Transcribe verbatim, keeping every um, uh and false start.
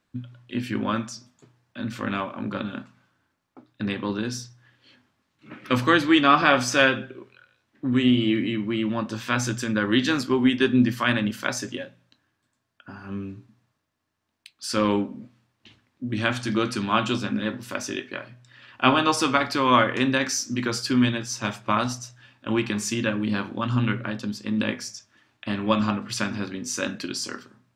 if you want, and for now I'm gonna enable this. Of course, we now have said we we want the facets in the regions, but we didn't define any facet yet. Um, so we have to go to modules and enable facet A P I. I went also back to our index because two minutes have passed, and we can see that we have one hundred items indexed and one hundred percent has been sent to the server.